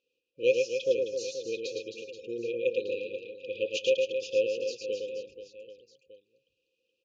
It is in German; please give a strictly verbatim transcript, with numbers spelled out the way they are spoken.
Westholz wird die Metropole Adelaide, der Hauptstadt des South Australiens.